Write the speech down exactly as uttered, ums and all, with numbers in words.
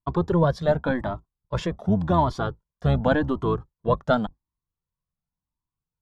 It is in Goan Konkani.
प्रमाणपत्र वाचल्यार कळटा अशे खूब गांव आसात थंय बरे दोतोर वखदां ना.